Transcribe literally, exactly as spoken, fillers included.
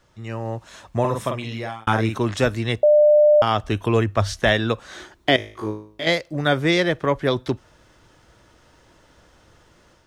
monofamiliari col giardinetto, i colori pastello. Ecco, è una vera e propria utopia.